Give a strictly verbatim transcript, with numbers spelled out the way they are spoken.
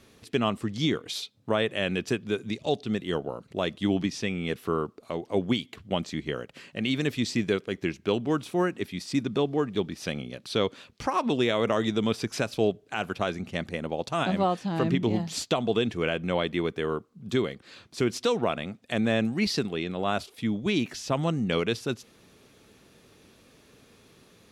It's been on for years, right? And it's the, the ultimate earworm. Like, you will be singing it for a, a week once you hear it. And even if you see the, like, there's billboards for it, if you see the billboard, you'll be singing it. So probably, I would argue, the most successful advertising campaign of all time. Of all time, from people yeah. who stumbled into it, had no idea what they were doing. So it's still running. And then recently, in the last few weeks, someone noticed that